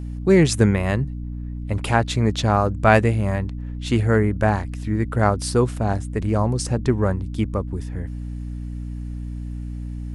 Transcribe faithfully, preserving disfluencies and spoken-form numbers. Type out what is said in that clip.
"Where's the man?" And catching the child by the hand, she hurried back through the crowd so fast that he almost had to run to keep up with her.